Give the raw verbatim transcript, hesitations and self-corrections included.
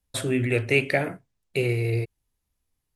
su biblioteca.